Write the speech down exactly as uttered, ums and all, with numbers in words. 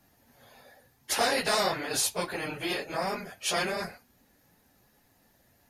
Tai Dam is spoken in Vietnam, China,